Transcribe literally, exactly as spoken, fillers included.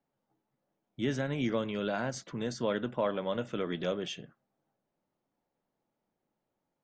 یه زن ایرانی‌الاصل تونست وارد پارلمان فلوریدا بشه.